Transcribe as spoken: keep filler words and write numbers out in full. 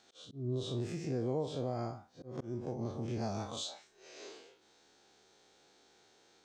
lo difícil de luego se va, se va poniendo un poco más complicada la cosa.